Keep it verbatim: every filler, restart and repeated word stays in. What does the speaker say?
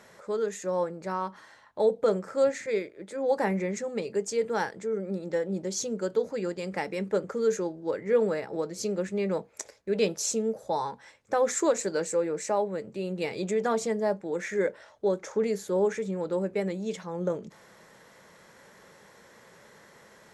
科的时候，你知道，我本科是，就是我感觉人生每个阶段，就是你的你的性格都会有点改变。本科的时候，我认为我的性格是那种有点轻狂，到硕士的时候有稍稳定一点，一直到现在博士，我处理所有事情我都会变得异常冷